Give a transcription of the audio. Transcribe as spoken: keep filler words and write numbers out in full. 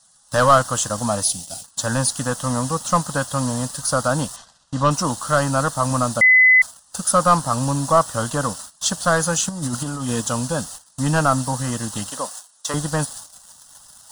대화할 것이라고 말했습니다. 젤렌스키 대통령도 트럼프 대통령의 특사단이 이번 주 우크라이나를 방문한다. 특사단 방문과 별개로 십사에서 십육일로 예정된 유엔 안보회의를 계기로 제이디 벤스